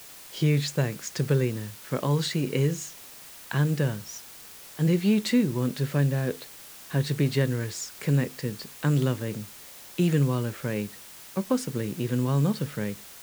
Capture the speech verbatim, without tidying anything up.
Huge thanks to Bellina for all she is and does. And if you too want to find out how to be generous, connected and loving, even while afraid, or possibly even while not afraid,